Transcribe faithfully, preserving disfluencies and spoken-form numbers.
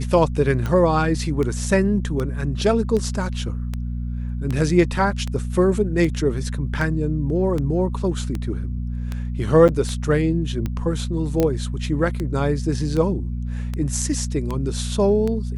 He thought that in her eyes he would ascend to an angelical stature, and as he attached the fervent nature of his companion more and more closely to him, he heard the strange, impersonal voice which he recognized as his own, insisting on the soul's